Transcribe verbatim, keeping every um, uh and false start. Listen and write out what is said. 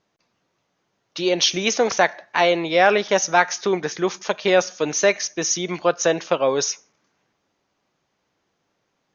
Die Entschließung sagt ein jährliches Wachstum des Luftverkehrs von sechs bis sieben Prozent voraus.